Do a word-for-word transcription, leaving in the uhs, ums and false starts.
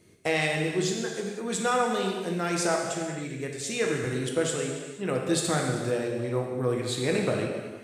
And it was it was not only a nice opportunity to get to see everybody, especially, you know, at this time of the day, we don't really get to see anybody.